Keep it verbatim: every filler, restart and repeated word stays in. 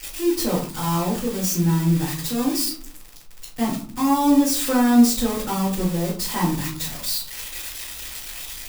He told out with his nine back toes, and all his friends told out with their ten back toes.